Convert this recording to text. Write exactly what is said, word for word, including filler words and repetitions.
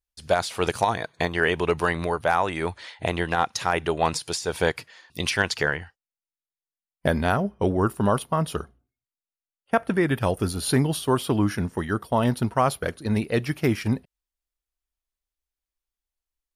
best for the client, and you're able to bring more value, and you're not tied to one specific insurance carrier. And now, a word from our sponsor. Captivated Health is a single-source solution for your clients and prospects in the education